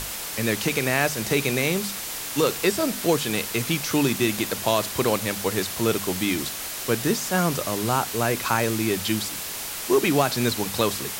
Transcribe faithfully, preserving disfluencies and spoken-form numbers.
and they're kicking ass and taking names, look, it's unfortunate if he truly did get the pause put on him for his political views, but this sounds a lot like Hialeah Juicy. We'll be watching this one closely.